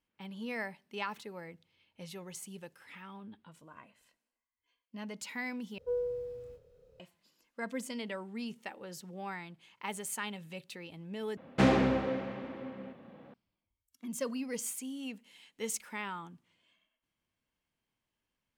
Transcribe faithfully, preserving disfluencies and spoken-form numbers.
And here, the afterword is you'll receive a crown of life. Now, the term here represented a wreath that was worn as a sign of victory in military. And so we receive this crown